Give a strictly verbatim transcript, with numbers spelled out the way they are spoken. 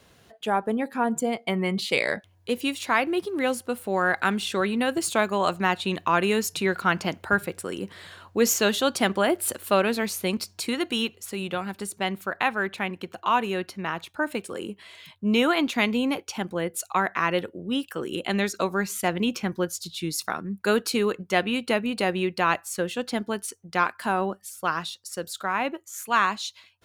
Drop in your content and then share. If you've tried making Reels before, I'm sure you know the struggle of matching audios to your content perfectly. With social templates, photos are synced to the beat so you don't have to spend forever trying to get the audio to match perfectly. New and trending templates are added weekly, and there's over seventy templates to choose from. Go to www.socialtemplates.co slash subscribe slash